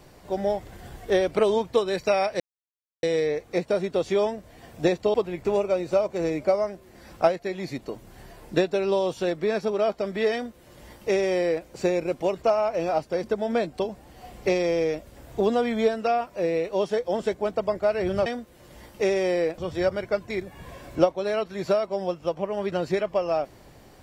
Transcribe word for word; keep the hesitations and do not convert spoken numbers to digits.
Como eh, producto de esta, eh, esta situación de estos delictivos organizados que se dedicaban a este ilícito. De entre los eh, bienes asegurados también eh, se reporta eh, hasta este momento eh, una vivienda, eh, once, once cuentas bancarias y una eh, sociedad mercantil, la cual era utilizada como plataforma financiera para la